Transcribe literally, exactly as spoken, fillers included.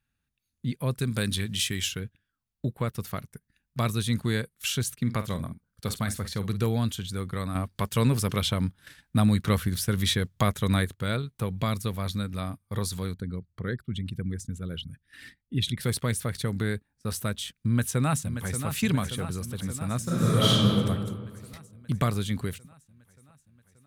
I o tym będzie dzisiejszy Układ Otwarty. Bardzo dziękuję wszystkim patronom. Kto z Państwa chciałby dołączyć do grona patronów, zapraszam na mój profil w serwisie patronite kropka p l. To bardzo ważne dla rozwoju tego projektu, dzięki temu jest niezależny. Jeśli ktoś z Państwa chciałby zostać mecenasem, mecenasem Państwa firma mecenasem, chciałby zostać mecenasem, mecenasem, mecenasem, mecenasem, I bardzo dziękuję.